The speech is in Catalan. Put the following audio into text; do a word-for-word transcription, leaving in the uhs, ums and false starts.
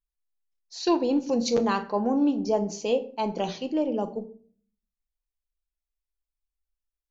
Sovint funcionà com un mitjancer entre Hitler i la Ku.